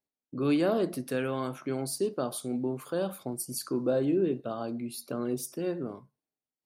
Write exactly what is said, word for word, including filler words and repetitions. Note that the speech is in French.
Goya était alors influencé par son beau-frère Francisco Bayeux et par Agustín Esteve.